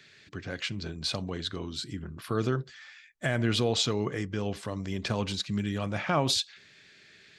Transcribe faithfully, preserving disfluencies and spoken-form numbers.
protections and in some ways goes even further. And there's also a bill from the intelligence community on the House